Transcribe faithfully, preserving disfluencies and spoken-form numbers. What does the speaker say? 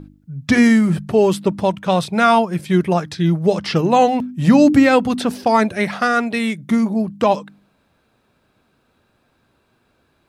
do pause the podcast now if you'd like to watch along. You'll be able to find a handy Google Doc